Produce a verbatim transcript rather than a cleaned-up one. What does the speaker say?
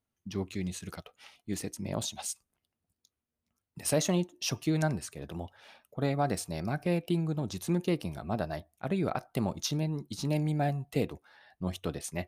上級にするかという説明をします。で、最初に初級なんですけれども、これはですね、マーケティングの実務経験がまだない、あるいはあってもいちねん、いちねん未満程度の人ですね。